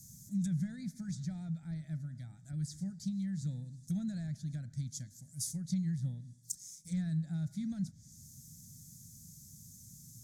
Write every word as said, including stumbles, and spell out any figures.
The very first job I ever got, I was fourteen years old, the one that I actually got a paycheck for. I was fourteen years old, and a few months